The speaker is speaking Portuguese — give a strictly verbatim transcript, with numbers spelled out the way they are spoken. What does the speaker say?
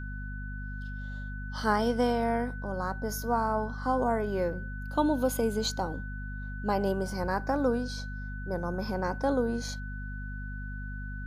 Hi there! Olá pessoal! How are you? Como vocês estão? My name is Renata Luz. Meu nome é Renata Luz.